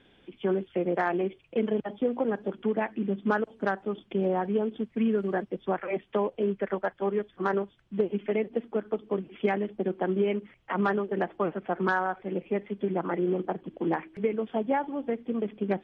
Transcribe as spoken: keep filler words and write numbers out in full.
decisiones federales en relación con la tortura y los malos tratos que habían sufrido durante su arresto e interrogatorios a manos de diferentes cuerpos policiales, pero también a manos de las Fuerzas Armadas, el Ejército y la Marina en particular. De los hallazgos de esta investigación